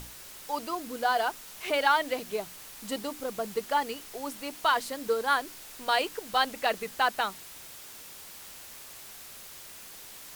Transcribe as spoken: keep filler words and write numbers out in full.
ਉਦੋਂ ਬੁਲਾਰਾ ਹੈਰਾਨ ਰਹਿ ਗਿਆ ਜਦੋਂ ਪ੍ਰਬੰਧਕਾਂ ਨੇ ਉਸ ਦੇ ਭਾਸ਼ਣ ਦੌਰਾਨ ਮਾਈਕ ਬੰਦ ਕਰ ਦਿੱਤਾ ਤਾਂ।